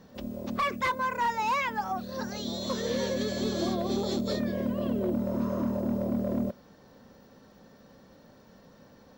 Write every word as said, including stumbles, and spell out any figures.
¡Estamos rodeados!